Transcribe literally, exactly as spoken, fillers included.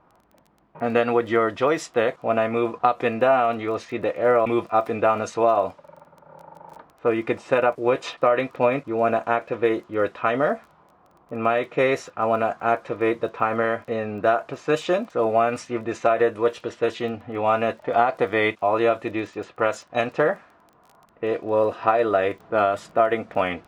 And then with your joystick, when I move up and down, you'll see the arrow move up and down as well. So you could set up which starting point you want to activate your timer. In my case, I want to activate the timer in that position. So once you've decided which position you want it to activate, all you have to do is just press enter. It will highlight the starting point.